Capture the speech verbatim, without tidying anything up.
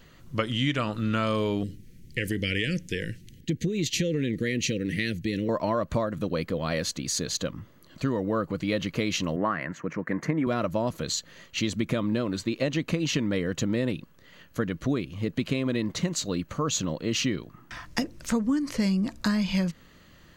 but you don't know everybody out there. Dupuy's children and grandchildren have been or are a part of the Waco I S D system. Through her work with the Education Alliance, which will continue out of office, she has become known as the education mayor to many. For Dupuy, it became an intensely personal issue. I, for one thing, I have